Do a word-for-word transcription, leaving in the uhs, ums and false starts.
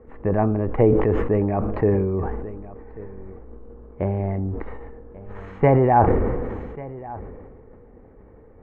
that I'm going to take this thing up to and set it out. Set it out.